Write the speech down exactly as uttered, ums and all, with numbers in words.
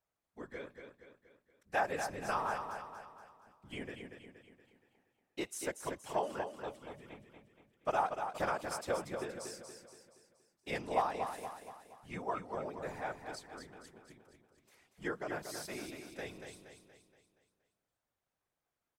We're good. That is not unity. It's a component of unity. But I, can I just tell you this? In life, you are going to have disagreements with people. You're going to see things